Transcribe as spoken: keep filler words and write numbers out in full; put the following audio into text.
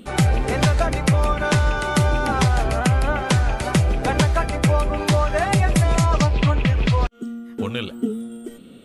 ஒண்ணு இல்ல,